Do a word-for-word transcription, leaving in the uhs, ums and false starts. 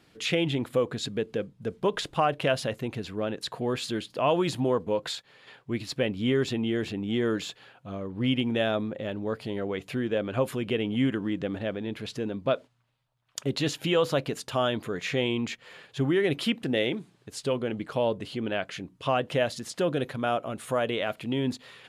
Changing focus a bit, the, the books podcast, I think, has run its course. There's always more books. We could spend years and years and years uh, reading them and working our way through them and hopefully getting you to read them and have an interest in them. But it just feels like it's time for a change. So we're going to keep the name. It's still going to be called the Human Action Podcast. It's still going to come out on Friday afternoons.